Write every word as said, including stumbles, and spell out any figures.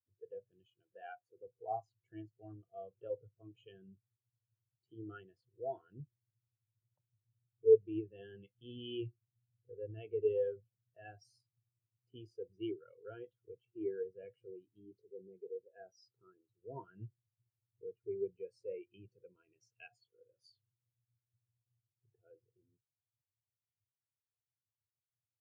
is the definition of that. So the Laplace transform of delta function t minus one would be then e to the negative s t sub zero, right? Which here is actually e to the negative s times one, which we would just say e to the minus s for this. Because in